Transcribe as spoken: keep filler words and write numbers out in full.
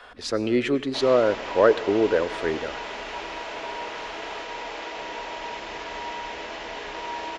This unusual desire quite awed Elfrida.